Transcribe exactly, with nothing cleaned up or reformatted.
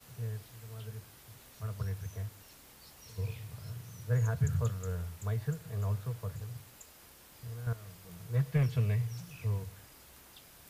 இந்த மாதிரி படம் பண்ணிகிட்ருக்கேன். So very happy for my self and also for him. ஏன்னா நேற்று சொன்னேன். ஸோ